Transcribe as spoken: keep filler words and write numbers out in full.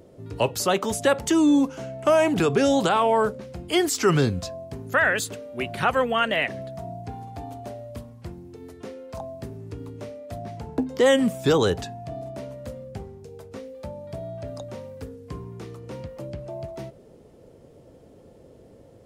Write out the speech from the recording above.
Upcycle step two. Time to build our instrument. First, we cover one end. Then fill it.